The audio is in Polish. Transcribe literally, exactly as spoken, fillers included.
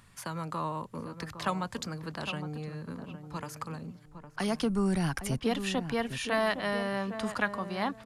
samego tych traumatycznych wydarzeń po raz kolejny. A jakie były reakcje? Pierwsze, pierwsze tu w Krakowie